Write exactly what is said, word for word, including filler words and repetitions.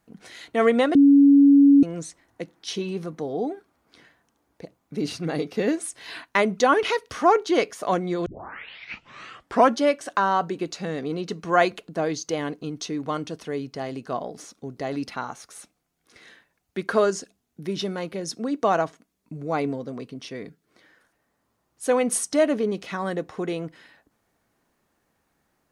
Now, remember, things achievable, vision makers, and don't have projects on your... Projects are a bigger term. You need to break those down into one to three daily goals or daily tasks. Because vision makers, we bite off way more than we can chew. So instead of in your calendar putting